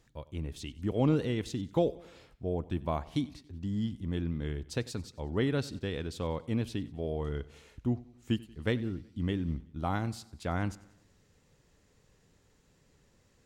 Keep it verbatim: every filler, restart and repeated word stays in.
og N F C. Vi rundede A F C i går, hvor det var helt lige imellem øh, Texans og Raiders. I dag er det så N F C, hvor øh, du fik valget imellem Lions og Giants.